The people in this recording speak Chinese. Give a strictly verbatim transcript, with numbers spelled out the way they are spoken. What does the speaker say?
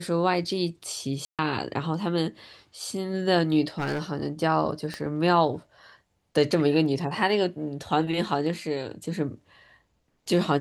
是 Y G 旗下，然后他们新的女团好像叫就是 M I L F 的这么一个女团，她那个女团名好像就是就是就是好像